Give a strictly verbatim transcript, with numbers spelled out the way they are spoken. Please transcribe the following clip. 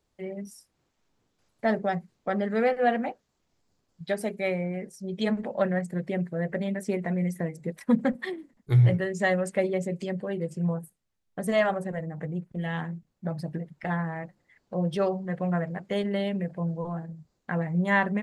Es tal cual. Cuando el bebé duerme, yo sé que es mi tiempo o nuestro tiempo, dependiendo si él también está despierto. Ujú. Entonces sabemos que ahí es el tiempo y decimos, no sé, vamos a ver una película, vamos a platicar, o yo me pongo a ver la tele, me pongo a, a bañarme,